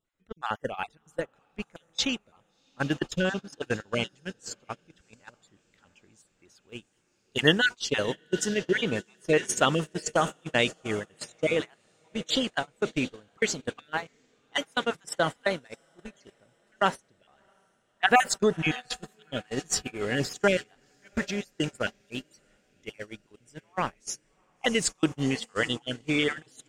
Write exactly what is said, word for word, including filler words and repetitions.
supermarket items that could become cheaper under the terms of an arrangement struck between our two countries this week. In a nutshell, it's an agreement that says some of the stuff we make here in Australia will be cheaper for people in Britain to buy, and some of the stuff they make will be cheaper for us to buy. Now that's good news for farmers here in Australia who produce things like meat, dairy goods and rice. And it's good news for anyone here in Australia